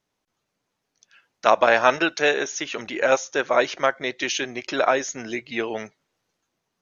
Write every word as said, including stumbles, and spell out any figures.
Dabei handelte es sich um die erste weichmagnetische Nickel-Eisen-Legierung.